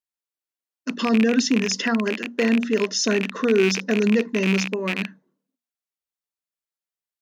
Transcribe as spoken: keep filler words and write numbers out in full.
Upon noticing his talent, Banfield signed Cruz and the nickname was born.